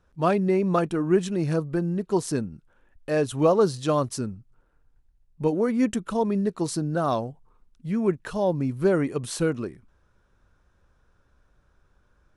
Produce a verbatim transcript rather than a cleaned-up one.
My name might originally have been Nicholson, as well as Johnson. But were you to call me Nicholson now, you would call me very absurdly.